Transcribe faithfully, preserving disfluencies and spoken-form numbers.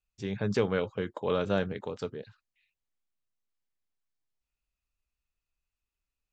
已经很久没有回国了，在美国这边。